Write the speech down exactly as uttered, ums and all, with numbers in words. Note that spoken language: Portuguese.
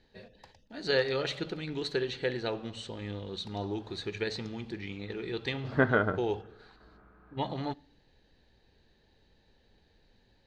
Mas é, eu acho que eu também gostaria de realizar alguns sonhos malucos se eu tivesse muito dinheiro. Eu tenho, pô, uma, uma-